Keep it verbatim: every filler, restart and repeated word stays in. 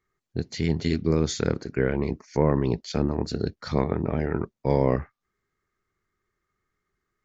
The T N T blows out the granite, forming a tunnel to the coal and iron ore.